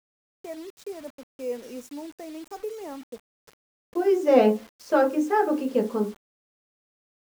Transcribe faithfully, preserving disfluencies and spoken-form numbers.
É mentira, porque isso não tem nem cabimento. Pois é, só que sabe o que que acontece?